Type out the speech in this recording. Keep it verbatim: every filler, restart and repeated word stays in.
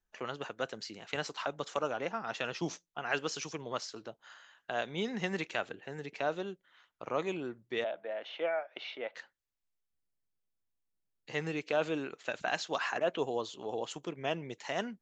وناس بحبها تمثيل، يعني في ناس تحب اتفرج عليها عشان اشوف، انا عايز بس اشوف الممثل ده. آه مين؟ هنري كافيل. هنري كافيل الراجل بيشع الشياكه. هنري كافيل في اسوأ حالاته وهو وهو سوبرمان متهان